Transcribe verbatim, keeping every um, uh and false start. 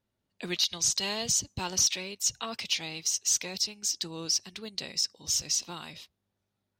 Original stairs, balustrades, architraves, skirtings, doors and windows also survive.